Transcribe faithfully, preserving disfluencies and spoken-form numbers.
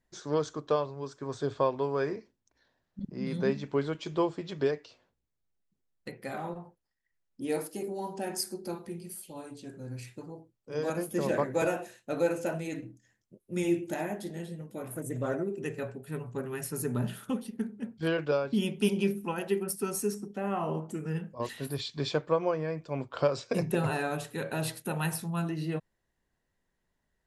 Vou escutar as músicas que você falou aí e daí Uhum, depois eu te dou o feedback. legal. E eu fiquei com vontade de escutar o Pink Floyd agora. Acho que eu vou. É, Embora então, esteja. bacana. Agora, agora está meio, meio tarde, né? A gente não pode fazer barulho, que daqui a pouco já não pode mais fazer barulho. Verdade. E Pink Floyd é gostoso você escutar alto, né? Ó, deixa, deixa pra amanhã, então, no caso. Então, é, eu acho que acho que tá mais para uma legião.